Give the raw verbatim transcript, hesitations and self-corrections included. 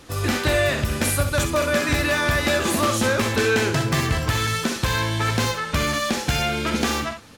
І ти все ж перевіряєш зошити.